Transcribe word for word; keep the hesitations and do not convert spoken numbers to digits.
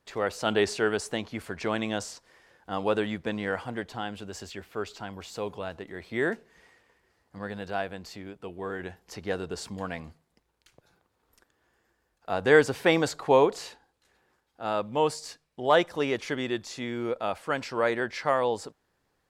to our Sunday service. Thank you for joining us. Uh, whether you've been here a hundred times or this is your first time, we're so glad that you're here. And we're going to dive into the Word together this morning. Uh, there is a famous quote, uh, most likely attributed to a French writer, Charles